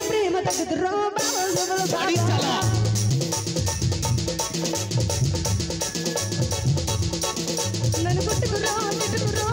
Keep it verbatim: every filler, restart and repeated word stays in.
प्रेम तक रो गाड़ी चला नन गुट गुरो